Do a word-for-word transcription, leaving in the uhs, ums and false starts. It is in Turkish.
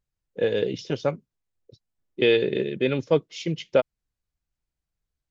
Ee, istiyorsan ee, benim ufak bir işim çıktı.